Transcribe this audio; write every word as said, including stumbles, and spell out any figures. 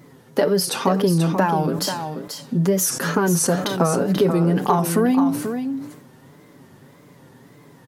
that was talking, that was talking about, about this concept, concept of giving an offering, offering